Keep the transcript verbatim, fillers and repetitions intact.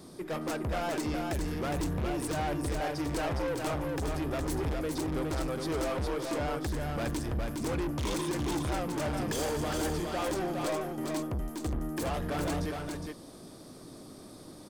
Kapatikati bali biza zinachitaoka kuti vakuweka mechindokano chewamosha bati muri pose kukamba ova nachitaoka wakana